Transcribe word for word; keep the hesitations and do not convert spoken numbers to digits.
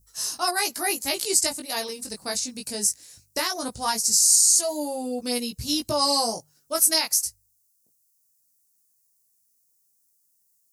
All right, great. Thank you, Stephanie Eileen, for the question, because that one applies to so many people. What's next?